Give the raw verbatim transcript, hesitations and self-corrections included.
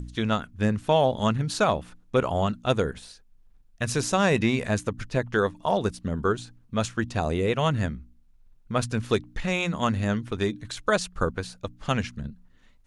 do not then fall on himself, but on others. And society, as the protector of all its members, must retaliate on him, must inflict pain on him for the express purpose of punishment,